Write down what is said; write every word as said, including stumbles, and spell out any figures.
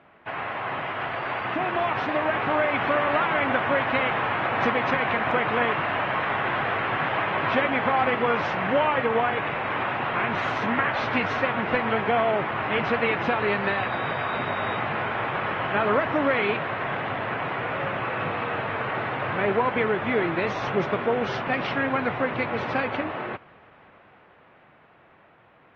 Full marks to the referee for allowing the free kick to be taken quickly. Jamie Vardy was wide awake and smashed his seventh England goal into the Italian net. Now the referee may well be reviewing this. Was the ball stationary when the free kick was taken?